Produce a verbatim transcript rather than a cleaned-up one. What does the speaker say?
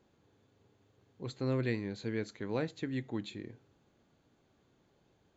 установление советской власти в якутии